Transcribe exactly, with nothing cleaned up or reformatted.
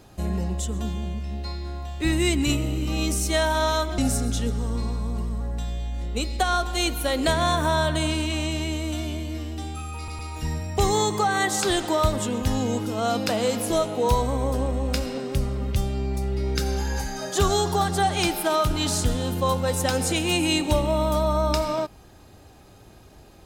梦中与你相清醒之后，你到底在哪里？不管时光如何被错过，如果这一走，你是否会想起我？